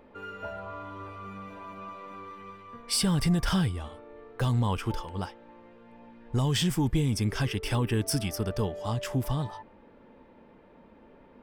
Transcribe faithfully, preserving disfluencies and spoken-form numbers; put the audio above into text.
夏天的太阳刚冒出头来，老师傅便已经开始挑着自己做的豆花出发了。